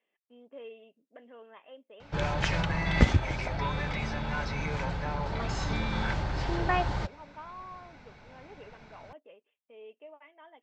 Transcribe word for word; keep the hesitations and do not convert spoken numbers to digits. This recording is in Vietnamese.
Ừm, thì bình thường là em sẽ Shin bay cũng hông có được, ơ, giới thiệu rầm rộ á chị, thì cái quán đó là